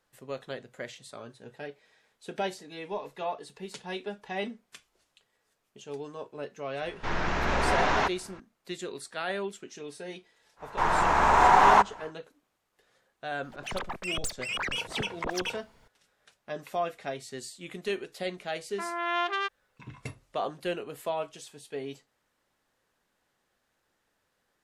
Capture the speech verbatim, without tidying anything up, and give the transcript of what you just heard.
for working out the pressure signs, okay? So basically what I've got is a piece of paper, pen, which I will not let dry out. I've got some decent digital scales, which you'll see. I've got a sponge and a, um, a cup of water, simple water, and five cases. You can do it with ten cases, but I'm doing it with five just for speed.